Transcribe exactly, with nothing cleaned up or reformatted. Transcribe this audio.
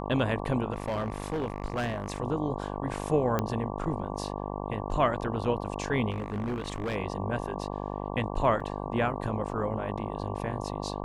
Emma had come to the farm full of plans for little reforms and improvements, in part the result of training in the newest ways and methods, in part the outcome of her own ideas and fancies.